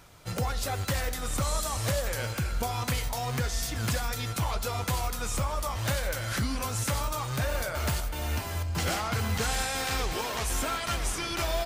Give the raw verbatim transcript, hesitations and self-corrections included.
원샷 때리는 선어해 밤이 오면 심장이 터져버리는 선어해 그런 선어해 아름다워 사랑스러워